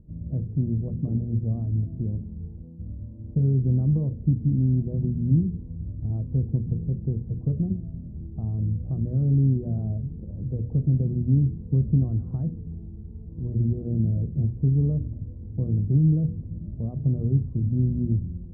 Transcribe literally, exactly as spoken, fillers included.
as to what my needs are in the field. There is a number of P P E that we use, uh, personal protective equipment, um, primarily uh, the equipment that we use working on heights, whether you're in a, in a scissor lift or in a boom lift or up on a roof, we do use